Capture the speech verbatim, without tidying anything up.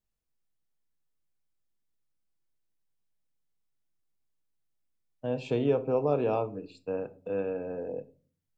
E, şeyi yapıyorlar ya abi işte, e,